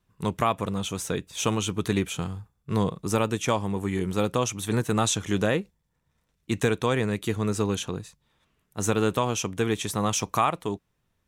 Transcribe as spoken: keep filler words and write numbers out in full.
Ну, прапор наш висить. Що може бути ліпшого? Ну, заради чого ми воюємо? Заради того, щоб звільнити наших людей і території, на яких вони залишились. А заради того, щоб, дивлячись на нашу карту,